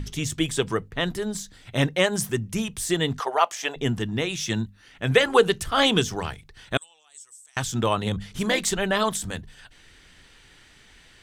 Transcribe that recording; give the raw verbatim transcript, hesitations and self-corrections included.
He speaks of repentance and ends the deep sin and corruption in the nation. And then when the time is right and all eyes are fastened on him, he makes an announcement.